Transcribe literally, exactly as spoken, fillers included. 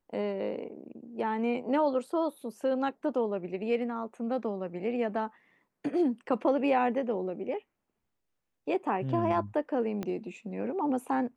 Eee, yani ne olursa olsun sığınakta da olabilir, yerin altında da olabilir ya da kapalı bir yerde de olabilir. Yeter ki Hmm. hayatta kalayım diye düşünüyorum ama sen